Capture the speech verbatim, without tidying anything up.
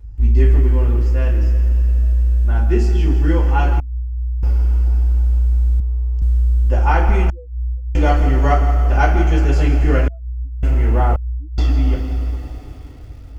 Be different, we're going to do status. Now this is your real I P. The I P address you got from your route, the I P address that's on your computer right now from your router.